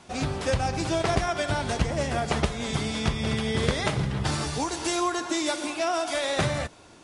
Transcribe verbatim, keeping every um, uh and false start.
उड़ती उड़ती अखियां गए